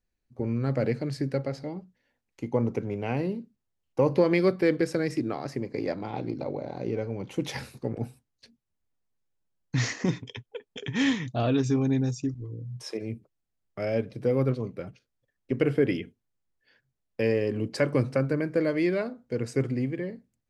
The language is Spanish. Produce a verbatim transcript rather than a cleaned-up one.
con una pareja, no sé si te ha pasado, que cuando termináis, todos tus amigos te empiezan a decir, no, si me caía mal y la weá, y era como chucha, como, Ahora se ponen así, po. sí. A ver, yo te hago otra pregunta. ¿Qué preferís? Eh, ¿luchar constantemente en la vida, pero ser libre?